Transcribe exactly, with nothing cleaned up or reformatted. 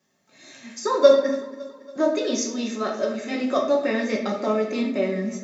so the the the thing is with uh with helicopter parents and authoritarian parents